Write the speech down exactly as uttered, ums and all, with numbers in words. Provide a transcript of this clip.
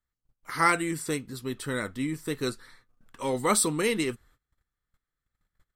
how do you think this may turn out? Do you think, as or WrestleMania,